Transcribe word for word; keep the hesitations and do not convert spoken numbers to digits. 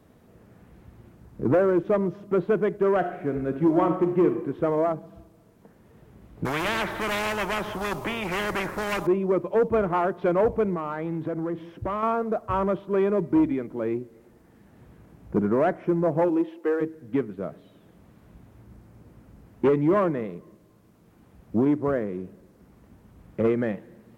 There is some specific direction that you want to give to some of us. We ask that all of us will be here before Thee with open hearts and open minds and respond honestly and obediently to the direction the Holy Spirit gives us. In Your name, we pray. Amen.